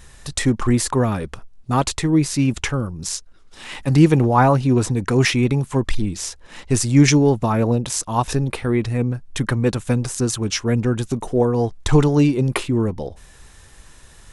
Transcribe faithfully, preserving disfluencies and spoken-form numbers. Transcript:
to prescribe, not to receive terms. And even while he was negotiating for peace, his usual violence often carried him to commit offenses which rendered the quarrel totally incurable.